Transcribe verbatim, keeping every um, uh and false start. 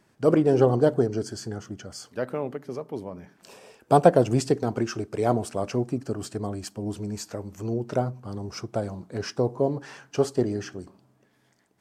Dobrý deň, želám, ďakujem, že ste si našli čas. Ďakujem pekne za pozvanie. Pán Takáč, vy ste k nám prišli priamo z tlačovky, ktorú ste mali spolu s ministrom vnútra, pánom Šutajom Eštokom. Čo ste riešili?